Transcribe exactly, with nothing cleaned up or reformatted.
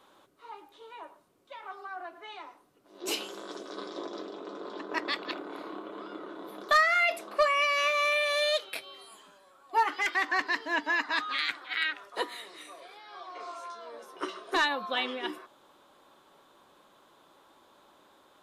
Hey, Kim, get a load of this. Fartquake! I don't blame you.